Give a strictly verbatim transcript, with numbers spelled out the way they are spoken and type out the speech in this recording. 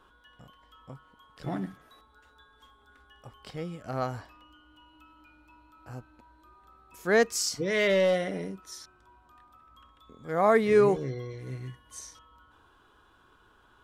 Uh, okay. Come on. Okay, uh... Uh... Fritz? Fritz! Where are you? Fritz.